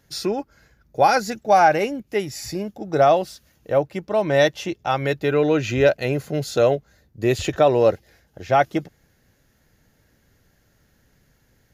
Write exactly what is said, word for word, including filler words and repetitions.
Sul, quase quarenta e cinco graus é o que promete a meteorologia em função deste calor. Já aqui